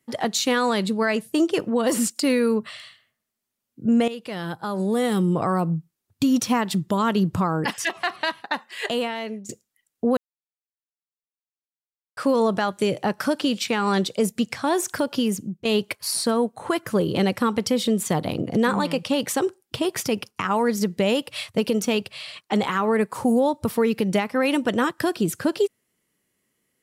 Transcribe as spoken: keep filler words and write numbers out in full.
a challenge where I think it was to make a, a limb or a detached body part. And what's cool about the a cookie challenge is because cookies bake so quickly in a competition setting, and not mm. like a cake. Some cakes take hours to bake. They can take an hour to cool before you can decorate them, but not cookies. Cookies